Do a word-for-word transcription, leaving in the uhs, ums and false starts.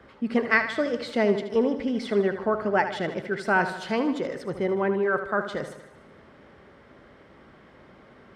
You can actually exchange any piece from their core collection if your size changes within one year of purchase